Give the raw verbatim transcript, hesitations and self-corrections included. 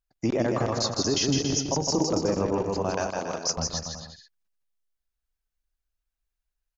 The aircraft's position is also available via our website.